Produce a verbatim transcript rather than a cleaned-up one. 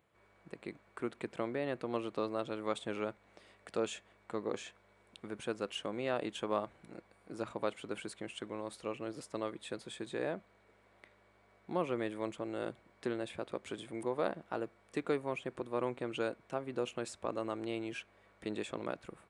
takie krótkie trąbienie, to może to oznaczać właśnie, że ktoś kogoś wyprzedza czy omija i trzeba zachować przede wszystkim szczególną ostrożność, zastanowić się, co się dzieje. Może mieć włączone tylne światła przeciwmgłowe, ale tylko i wyłącznie pod warunkiem, że ta widoczność spada na mniej niż pięćdziesiąt metrów.